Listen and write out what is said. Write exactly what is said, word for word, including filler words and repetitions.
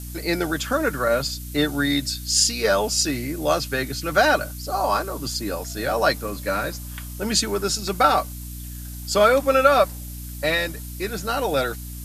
In the return address, it reads C L C, Las Vegas, Nevada. So, oh, I know the C L C. I like those guys. Let me see what this is about. So I open it up, and it is not a letter